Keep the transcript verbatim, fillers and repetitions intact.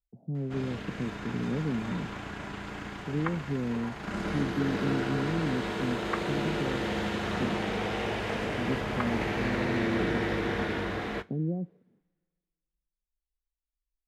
how we are supposed to be living here. We are here to be engineers and this place. And yes,